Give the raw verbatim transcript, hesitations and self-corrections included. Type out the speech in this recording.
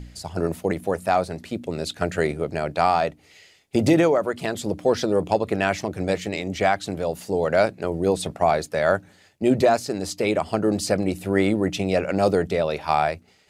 It's one hundred forty-four thousand people in this country who have now died. He did, however, cancel a portion of the Republican National Convention in Jacksonville, Florida. No real surprise there. New deaths in the state, one hundred seventy-three, reaching yet another daily high.